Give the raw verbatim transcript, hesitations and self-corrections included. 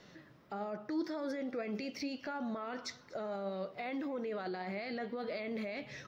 two thousand twenty three का मार्च and होने वाला है, लगभग एंड है,